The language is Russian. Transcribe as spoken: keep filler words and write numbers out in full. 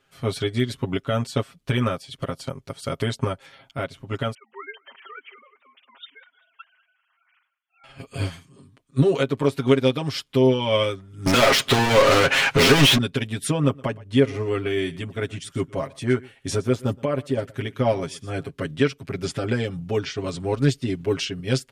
среди республиканцев тринадцать процентов. Соответственно, республиканцы более консервативны в этом смысле. Ну, это просто говорит о том, что, да, что э, женщины традиционно поддерживали демократическую партию, и, соответственно, партия откликалась на эту поддержку, предоставляя им больше возможностей и больше мест